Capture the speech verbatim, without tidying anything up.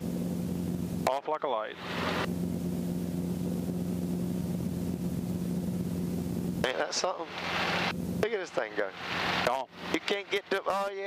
Off like a light. Ain't that something? Look at this thing go. Gone. You can't get to, oh yeah.